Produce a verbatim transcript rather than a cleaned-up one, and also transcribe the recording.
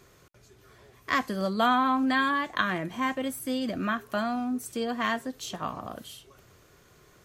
After the long night, I am happy to see that my phone still has a charge.